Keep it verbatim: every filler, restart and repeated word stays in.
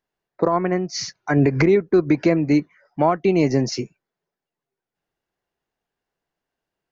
prominence and grew to become the Martin Agency.